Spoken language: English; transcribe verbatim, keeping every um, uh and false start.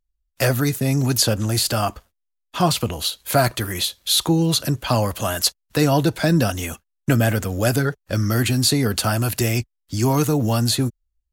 everything would suddenly stop. Hospitals, factories, schools, and power plants, they all depend on you. No matter the weather, emergency, or time of day, you're the ones who...